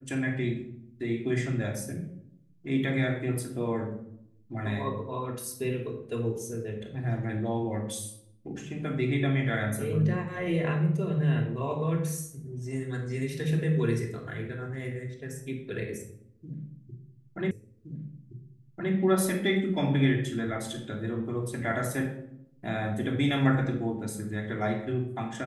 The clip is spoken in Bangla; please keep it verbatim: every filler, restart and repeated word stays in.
জন্য একটি ইকুয়েশন দেয়া আছে, এইটাকে আর কি হচ্ছে তোর মানে ওয়াটস বের করতে বলছে যেটা। হ্যাঁ ভাই লগ ওয়াটস কোশ্চেনটা দেখেই আমি এটা অ্যানসার করব। এটাই আমি তো না লগ ওয়াটস মানে জিনিসটার সাথে পরিচিত না, এই কারণে এই জিনিসটা স্কিপ করে গেছি। মানে মানে পুরো সেটটা একটু কমপ্লিকেটেড ছিল লাস্টেরটা, যেরকম হচ্ছে ডাটা সেট যেটা বি নাম্বারটাতে বলতেছে যে একটা লাইকলিহুড ফাংশন